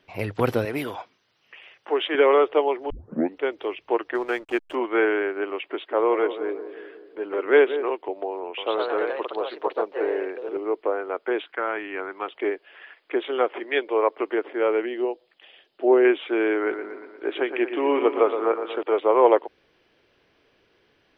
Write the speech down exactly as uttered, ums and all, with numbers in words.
el puerto de Vigo. Pues sí, la verdad estamos muy contentos porque una inquietud de, de los pescadores de, del Berbés, ¿no? Como saben, también el puerto más importante de Europa en la pesca y además que, que es el nacimiento de la propia ciudad de Vigo, pues eh, esa inquietud la tras, se trasladó a la